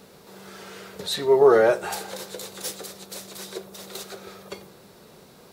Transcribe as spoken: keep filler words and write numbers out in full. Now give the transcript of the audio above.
see where we're at.